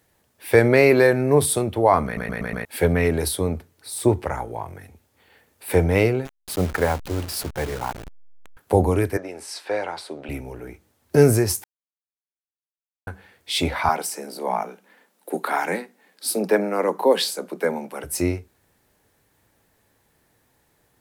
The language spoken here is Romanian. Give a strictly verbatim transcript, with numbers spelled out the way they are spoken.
Femeile nu sunt oameni, femeile sunt supra-oameni. Femeile sunt creaturi superioare, pogorâte din sfera sublimului, înzestrate și har senzual, cu care suntem norocoși să putem împărți